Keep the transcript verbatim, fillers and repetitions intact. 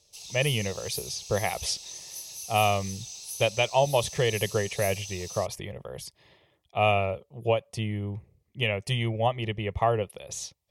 many universes, perhaps, um, that, that almost created a great tragedy across the universe. Uh, what do you, you know, do you want me to be a part of this?